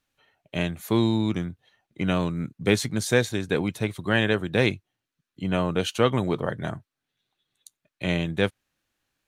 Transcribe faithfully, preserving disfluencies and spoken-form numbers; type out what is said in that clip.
and food and, you know, basic necessities that we take for granted every day, you know, they're struggling with right now. And definitely